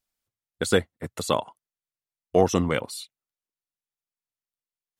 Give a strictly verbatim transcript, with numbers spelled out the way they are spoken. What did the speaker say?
Ja se, että saa. Orson Welles.